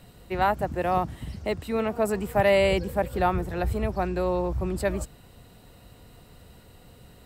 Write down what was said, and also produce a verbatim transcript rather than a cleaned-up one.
Arrivata, però è più una cosa di fare, di fare chilometri. Alla fine quando cominciavi